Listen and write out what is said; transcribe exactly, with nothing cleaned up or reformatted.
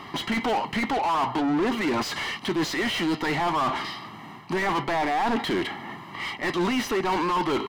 People, people are oblivious to this issue that they have a, they have a bad attitude. At least they don't know that